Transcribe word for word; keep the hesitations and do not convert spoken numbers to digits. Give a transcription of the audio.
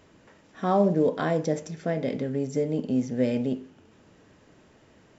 how do I justify that the reasoning is valid